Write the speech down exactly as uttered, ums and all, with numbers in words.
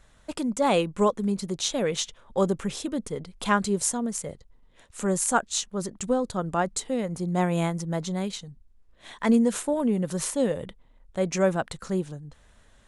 The second day brought them into the cherished, or the prohibited, county of Somerset, for as such was it dwelt on by turns in Marianne's imagination, and in the forenoon of the third they drove up to Cleveland.